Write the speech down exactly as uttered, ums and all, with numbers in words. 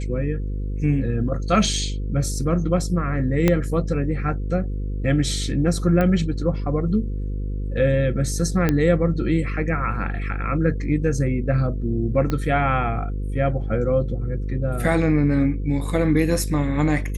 شويه. آه ما رحتش، بس برضو بسمع اللي هي الفتره دي حتى يعني مش الناس كلها مش بتروحها برضو. آه بس اسمع اللي هي برضو ايه حاجه ع- عامله كده زي دهب، وبرضو فيها فيها بحيرات وحاجات كده. فعلا انا مؤخرا بقيت اسمع عنها كتير.